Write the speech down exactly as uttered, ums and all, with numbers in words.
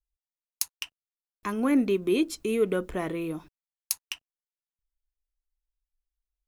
Ang'wen dibich iyudo prariyo.